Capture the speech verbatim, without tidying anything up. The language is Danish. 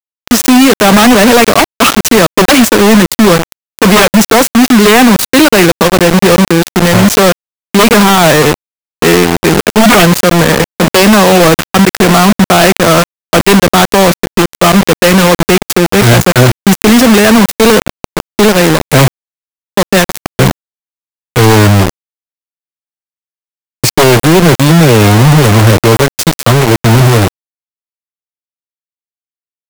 sige, at der er mange, der heller ikke er opdraget til at bevæge sig ude i naturen. Så vi, har, vi skal også ligesom lære nogle spilleregler for, hvordan vi omgås hinanden, så vi ikke har øh, øh, rytteren, som, øh, som baner over ham, der kører mountainbike, og, og den, der bare går og skal blive frem, der baner over begge to. Ikke? Ja, altså, ja. Vi skal ligesom lære nogle spilleregler. Ja. Ja. Øhm. Skal jeg vide med dine nyheder nu her? Det var rigtig tit sammenlægget nyheder.